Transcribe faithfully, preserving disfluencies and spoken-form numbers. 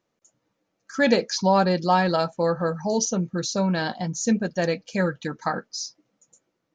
Critics lauded Lila for her wholesome persona and sympathetic character parts.